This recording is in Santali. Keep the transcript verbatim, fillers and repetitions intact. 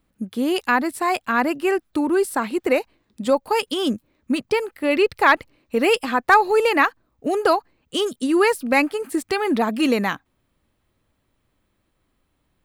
ᱜᱮᱼᱟᱨᱮ ᱥᱟᱭ ᱟᱨᱮ ᱜᱮᱞ ᱛᱩᱨᱩᱭ ᱥᱟᱹᱦᱤᱛ ᱨᱮ ᱡᱚᱠᱷᱮᱡ ᱤᱧ ᱢᱤᱫᱴᱟᱝ ᱠᱨᱮᱰᱤᱴ ᱠᱟᱨᱰ ᱨᱮᱡ ᱦᱟᱛᱟᱣ ᱦᱩᱭ ᱞᱮᱱᱟ ᱩᱱᱫᱚ ᱤᱧ ᱤᱭᱩ ᱮᱥ ᱵᱮᱝᱠᱤᱝ ᱥᱤᱥᱴᱮᱢᱤᱧ ᱨᱟᱹᱜᱤ ᱞᱮᱱᱟ ᱾